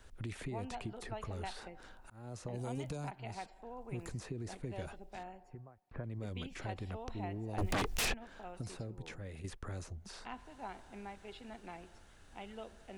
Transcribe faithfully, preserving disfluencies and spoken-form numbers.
but he feared to keep too like close, as although the darkness would conceal his like figure, he might at any moment tread in a pool or ditch, and so betray his presence. After that, in my vision at night, I looked and